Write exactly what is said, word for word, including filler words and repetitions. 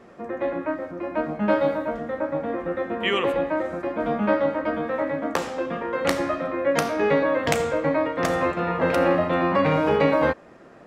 Beautiful.